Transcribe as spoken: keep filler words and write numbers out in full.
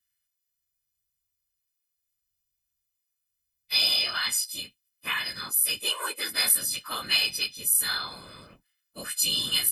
Eu acho que, cara, não sei, tem muitas dessas de comédia que são curtinhas.